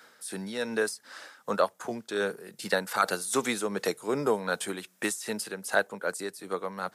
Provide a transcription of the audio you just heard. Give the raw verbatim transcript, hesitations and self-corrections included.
Funktionierendes und auch Punkte, die dein Vater sowieso mit der Gründung natürlich bis hin zu dem Zeitpunkt, als ihr jetzt übernommen habt,